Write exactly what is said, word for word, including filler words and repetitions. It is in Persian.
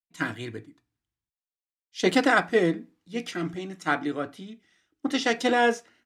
تغییر بدید. شرکت اپل یک کمپین تبلیغاتی متشکل از